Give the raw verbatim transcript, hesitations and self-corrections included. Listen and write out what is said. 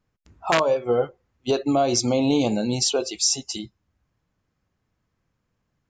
However, Viedma is mainly an administrative city.